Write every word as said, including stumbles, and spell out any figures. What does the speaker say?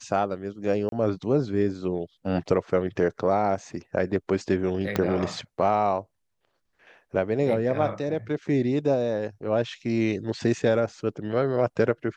sala mesmo ganhou umas duas vezes um, um troféu interclasse, aí depois teve um Legal, intermunicipal. Era bem legal. E a legal, matéria cara. preferida é, eu acho que, não sei se era a sua também, mas a minha matéria